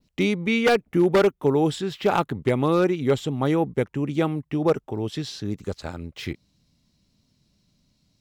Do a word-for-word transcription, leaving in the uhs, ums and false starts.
T B یا ٹیوبر کلوسس چھِ اکھ بٮ۪مٲرۍ یۄس مایو بیکٹیریم ٹیوبر کلوسِس سۭتۍ گژھان چھِ۔